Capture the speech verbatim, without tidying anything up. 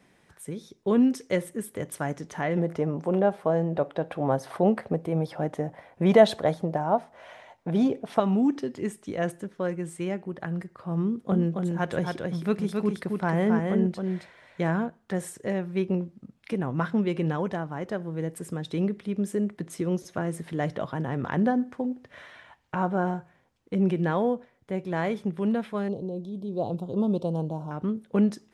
Und es ist der zweite Teil mit dem wundervollen Doktor Thomas Funk, mit dem ich heute wieder sprechen darf. Wie vermutet ist die erste Folge sehr gut angekommen und, und hat euch, hat euch wirklich, wirklich gut gefallen. gefallen. Und, und ja, deswegen genau, machen wir genau da weiter, wo wir letztes Mal stehen geblieben sind, beziehungsweise vielleicht auch an einem anderen Punkt. Aber in genau der gleichen wundervollen Energie, die wir einfach immer miteinander haben. Und